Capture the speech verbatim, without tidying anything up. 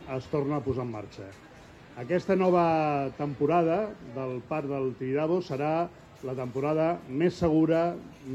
es torna a posar en marxa. Aquesta nova temporada del Parc del Tibidabo serà la temporada més segura,